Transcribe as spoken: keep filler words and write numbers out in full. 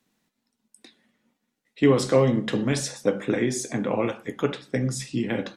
He was going to miss the place and all the good things he had.